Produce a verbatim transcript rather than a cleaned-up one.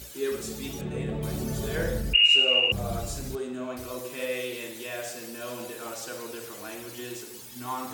be able to speak the native language there. So uh, simply knowing okay and yes and no in uh, several different languages, non